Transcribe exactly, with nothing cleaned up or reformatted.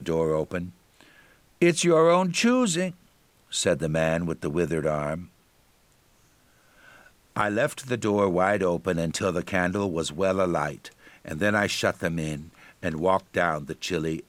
the door open. "It's your own choosing," said the man with the withered arm. I left the door wide open until the candle was well alight, and then I shut them in and walked down the chilly